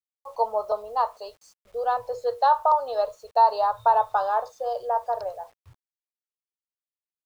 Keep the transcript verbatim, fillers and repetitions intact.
como dominatrix durante su etapa universitaria para pagarse la carrera.